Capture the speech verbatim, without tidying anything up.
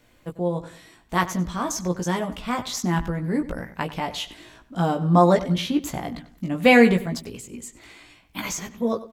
Like, well, that's impossible because I don't catch snapper and grouper. I catch uh, mullet and sheep's head, you know, very different species. And I said, well,